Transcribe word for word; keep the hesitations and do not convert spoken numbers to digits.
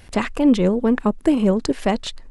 Jack and Jill went up the hill to fetch